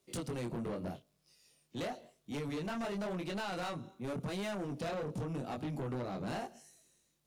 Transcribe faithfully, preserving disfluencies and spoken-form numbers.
துணையை கொண்டு வந்தார் இல்லையா? என்ன மாதிரி இருந்தா உனக்கு என்ன ஆதாம், நீ ஒரு பையன், உனக்கு தேவை ஒரு பொண்ணு அப்படின்னு கொண்டு வராம